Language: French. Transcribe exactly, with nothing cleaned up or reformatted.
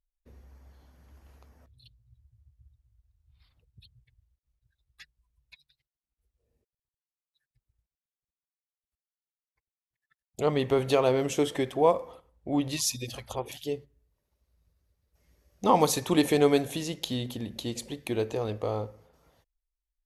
Non, mais ils peuvent dire la même chose que toi, ou ils disent c'est des trucs trafiqués. Non, moi, c'est tous les phénomènes physiques qui, qui, qui expliquent que la Terre n'est pas...